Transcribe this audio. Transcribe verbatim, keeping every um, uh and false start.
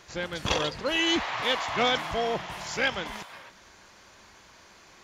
Simmons for a three. It's good for Simmons.